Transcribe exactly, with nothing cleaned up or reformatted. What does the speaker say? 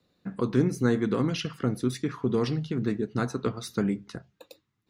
Один з найвідоміших французьких художників дев'ятнадцятого століття.